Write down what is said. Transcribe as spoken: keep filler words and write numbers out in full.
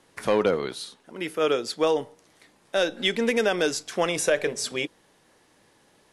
photos? How many photos? Well, uh, you can think of them as twenty second sweep.